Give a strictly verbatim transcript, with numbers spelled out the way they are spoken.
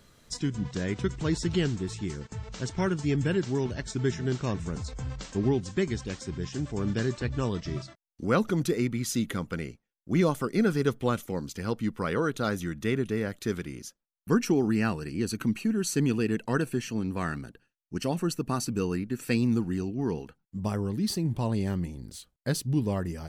Student Day took place again this year as part of the Embedded World Exhibition and Conference, the world's biggest exhibition for embedded technologies. Welcome to A B C Company. We offer innovative platforms to help you prioritize your day-to-day activities. Virtual reality is a computer-simulated artificial environment which offers the possibility to feign the real world. By releasing polyamines, S. boulardii